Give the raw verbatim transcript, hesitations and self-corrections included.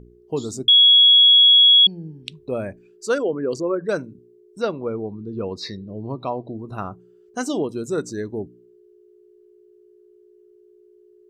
或者是嗯，对，所以我们有时候会认认为我们的友情，我们会高估它，但是我觉得这个结果